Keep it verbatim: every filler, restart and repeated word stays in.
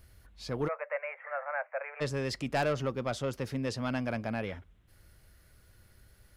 Seguro que tenéis unas ganas terribles de desquitaros lo que pasó este fin de semana en Gran Canaria.